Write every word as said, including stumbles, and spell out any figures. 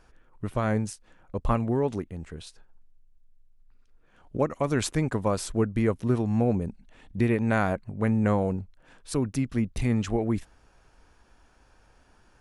refines upon worldly interest. What others think of us would be of little moment, did it not, when known, so deeply tinge what we